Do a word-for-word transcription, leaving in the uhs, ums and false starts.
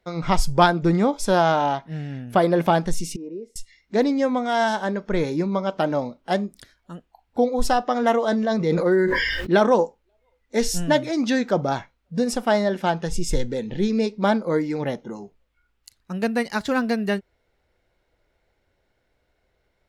ang husbando nyo sa mm. Final Fantasy series? Ganun yung mga, ano pre, yung mga tanong. And, kung usapang laruan lang din, or laro, is mm. nag-enjoy ka ba dun sa Final Fantasy seven? Remake man, or yung retro? Ang ganda, actually, ang ganda,